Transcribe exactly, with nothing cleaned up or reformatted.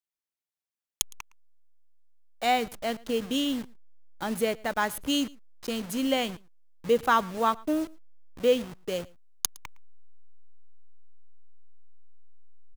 ẹt ẹkẹdi ọnzẹ tabaskit tchendilẹn befabuakun beyitẹ.